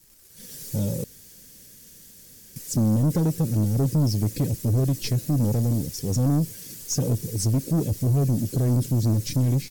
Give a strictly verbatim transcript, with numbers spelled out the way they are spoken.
Mentalita a národní zvyky a pohledy Čechů, Moravanů a Slezanů se od zvyků a pohledů Ukrajinců značně liší.